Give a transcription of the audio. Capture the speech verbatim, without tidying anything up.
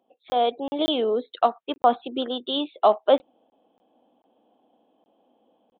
certainly used of the possibilities of a